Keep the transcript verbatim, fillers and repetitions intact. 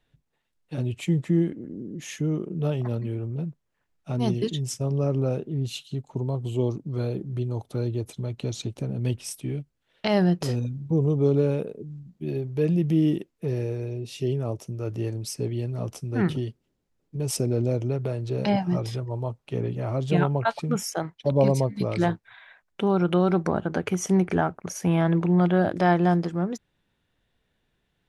Yani çünkü şuna inanıyorum ben. Hani Nedir? insanlarla ilişki kurmak zor ve bir noktaya getirmek gerçekten emek istiyor. Evet. Ee, bunu böyle e, belli bir e, şeyin altında diyelim, seviyenin Hı, altındaki meselelerle bence evet. harcamamak gerek. Yani Ya harcamamak için haklısın. çabalamak Kesinlikle. lazım. Doğru doğru bu arada. Kesinlikle haklısın. Yani bunları değerlendirmemiz